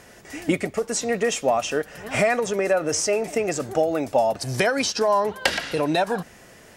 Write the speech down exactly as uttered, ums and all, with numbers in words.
You can put this in your dishwasher. Yeah. Handles are made out of the same thing as a bowling ball. It's very strong. It'll never...